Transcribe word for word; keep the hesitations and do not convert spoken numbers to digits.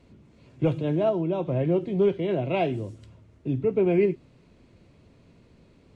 Los traslada de un lado para el otro y no le genera el arraigo. El propio Memir